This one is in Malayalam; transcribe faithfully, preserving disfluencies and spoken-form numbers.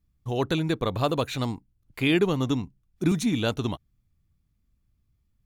ഹോട്ടലിന്റെ പ്രഭാതഭക്ഷണം കേടുവന്നതും രുചിയില്ലാത്തതുമാ.